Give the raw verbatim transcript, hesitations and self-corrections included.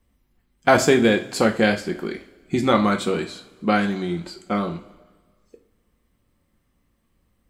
I say that sarcastically. He's not my choice by any means. Um,